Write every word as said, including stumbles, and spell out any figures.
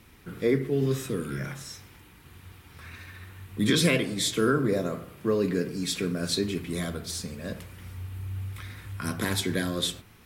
April the third. Yes. We just had Easter. We had a really good Easter message, if you haven't seen it. Uh, Pastor Dallas